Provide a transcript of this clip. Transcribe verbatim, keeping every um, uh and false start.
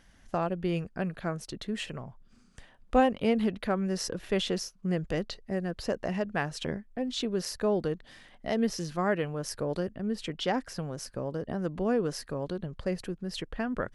thought of being unconstitutional. But in had come this officious limpet and upset the headmaster, and she was scolded, and Missus Varden was scolded, and Mister Jackson was scolded, and the boy was scolded and placed with Mister Pembroke.